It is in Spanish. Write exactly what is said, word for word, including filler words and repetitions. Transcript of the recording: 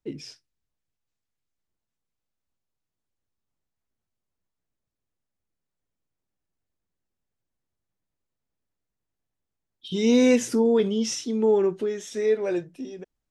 seis. ¿Qué? Estuvo buenísimo, no puede ser, Valentina.